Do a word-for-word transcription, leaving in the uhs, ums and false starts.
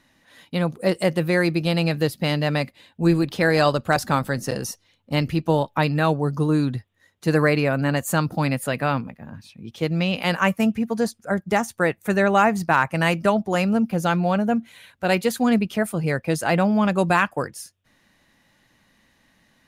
You know, at, at the very beginning of this pandemic, we would carry all the press conferences, and people I know were glued to the radio. And then at some point it's like, oh my gosh, are you kidding me? And I think people just are desperate for their lives back. And I don't blame them because I'm one of them, but I just want to be careful here because I don't want to go backwards.